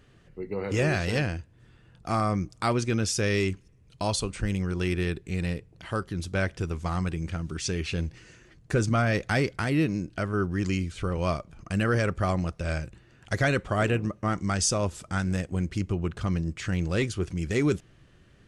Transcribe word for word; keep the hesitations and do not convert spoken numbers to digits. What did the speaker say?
We go ahead. Yeah, yeah. Um, I was gonna say also training related, and it harkens back to the vomiting conversation, because my I I didn't ever really throw up. I never had a problem with that. I kind of prided m- myself on that when people would come and train legs with me, they would